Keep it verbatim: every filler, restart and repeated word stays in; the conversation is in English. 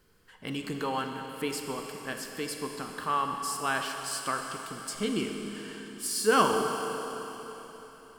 And you can go on Facebook. That's facebook.com slash start to continue. So,